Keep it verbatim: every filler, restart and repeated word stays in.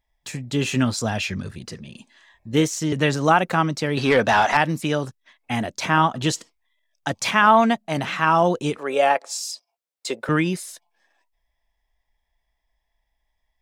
traditional slasher movie to me. This is, there's a lot of commentary here about Haddonfield and a town, just a town and how it reacts to grief